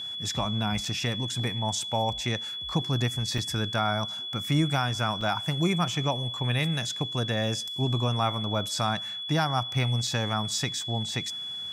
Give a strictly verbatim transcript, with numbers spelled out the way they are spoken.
It's got a nicer shape, looks a bit more sportier, a couple of differences to the dial. But for you guys out there, I think we've actually got one coming in next couple of days. We'll be going live on the website. The R R P, I'm going to say around six one six.